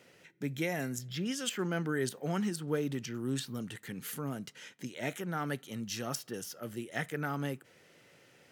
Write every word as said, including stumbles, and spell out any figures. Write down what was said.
begins, Jesus, remember, is on his way to Jerusalem to confront the economic injustice of the economic